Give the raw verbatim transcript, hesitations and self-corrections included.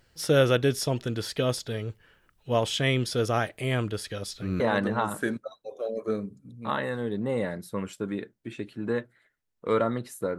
says I did something disgusting, while shame says I am disgusting. Yani Adamın ha senin anlatamadığın. Hı. aynen öyle. Ne yani? Sonuçta bir bir şekilde öğrenmek isterdim.